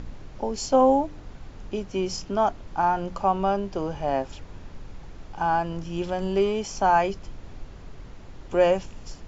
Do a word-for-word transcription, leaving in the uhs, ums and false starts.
Also, it is not uncommon to have unevenly sized breasts